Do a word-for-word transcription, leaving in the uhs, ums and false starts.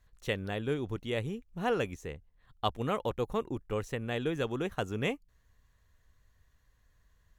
চেন্নাইলৈ উভতি আহি ভাল লাগিছে। আপোনাৰ অ'টোখন উত্তৰ চেন্নাইলৈ যাবলৈ সাজুনে?